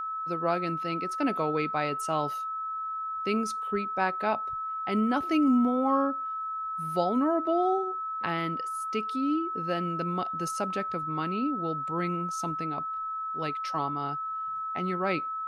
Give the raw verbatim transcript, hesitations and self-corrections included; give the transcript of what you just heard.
the rug and think it's going to go away by itself. Things creep back up, and nothing more vulnerable and sticky than the the subject of money will bring something up like trauma. And you're right,